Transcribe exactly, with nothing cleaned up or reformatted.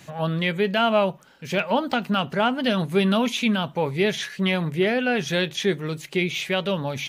On nie wydawał, że on tak naprawdę wynosi na powierzchnię wiele rzeczy w ludzkiej świadomości.